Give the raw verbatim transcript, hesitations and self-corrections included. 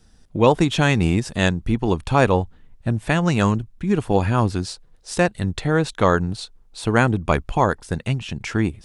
Wealthy Chinese and people of title and family-owned beautiful houses set in terraced gardens surrounded by parks and ancient trees.